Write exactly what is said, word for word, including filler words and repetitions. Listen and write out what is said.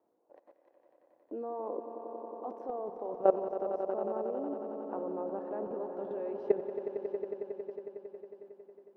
No, oco bol veľmi sklamaný, ale ma zachránilo to, že išiel